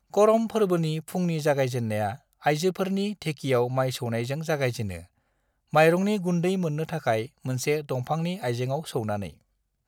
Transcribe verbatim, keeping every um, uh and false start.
करम फोरबोनि फुंनि जागायजेन्नाया आइजोफोरनि धेकियाव माइ सौनायजों जागायजेनो, माइरंनि गुन्दै मोन्नो थाखाय मोनसे दंफांनि आइजेंआव सौनानै।